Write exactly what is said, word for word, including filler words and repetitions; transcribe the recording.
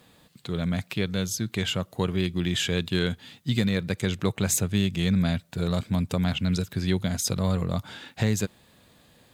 tőle megkérdezzük, és akkor végül is egy igen érdekes blokk lesz a végén, mert Latman Tamás nemzetközi jogásszal arról a helyzet